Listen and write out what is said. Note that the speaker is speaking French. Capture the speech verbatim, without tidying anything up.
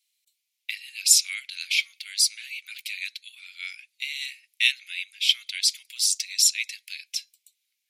Elle est la sœur de la chanteuse Mary Margaret O'Hara et est elle-même chanteuse-compositrice-interprète.